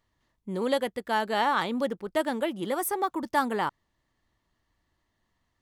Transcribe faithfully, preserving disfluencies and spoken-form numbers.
நூலகத்துக்காக ஐம்பது புத்தகங்கள் இலவசமா குடுத்தாங்களா!